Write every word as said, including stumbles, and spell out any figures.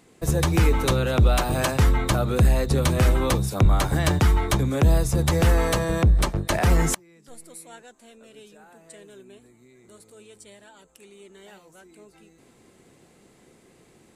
सकी तो रबा है, अब है जो है वो समा है, तुम रह सके ऐसे। दोस्तों स्वागत है मेरे यूट्यूब चैनल में। दोस्तों ये चेहरा आपके लिए नया होगा क्योंकि